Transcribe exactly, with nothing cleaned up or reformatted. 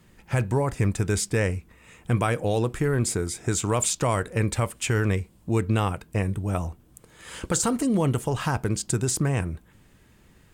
had brought him to this day, and by all appearances, his rough start and tough journey would not end well. But something wonderful happened to this man.